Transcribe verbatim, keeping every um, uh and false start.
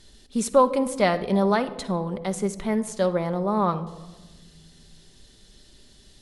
He spoke instead in a light tone as his pen still ran along.